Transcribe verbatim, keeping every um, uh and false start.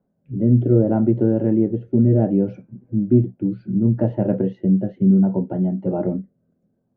Dentro del ámbito de relieves funerarios, Virtus nunca se representa sin un acompañante varón.